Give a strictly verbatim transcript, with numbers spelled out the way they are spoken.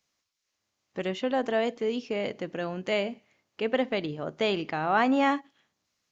Pero yo la otra vez te dije, te pregunté, ¿qué preferís? ¿Hotel, cabaña